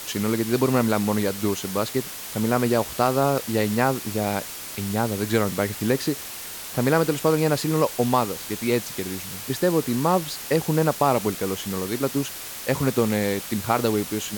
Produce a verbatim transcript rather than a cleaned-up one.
σύνολο, γιατί δεν μπορούμε να μιλάμε μόνο για ντου σε μπάσκετ. Θα μιλάμε για οχτάδα, για εννιά, για εννιάδα, δεν ξέρω αν υπάρχει αυτή η λέξη. Θα μιλάμε τέλος πάντων για ένα σύνολο ομάδας, γιατί έτσι κερδίζουμε. Πιστεύω ότι οι Mavs έχουν ένα πάρα πολύ καλό σύνολο δίπλα τους. Έχουν τον ε, Tim Hardaway, ο οποίος είναι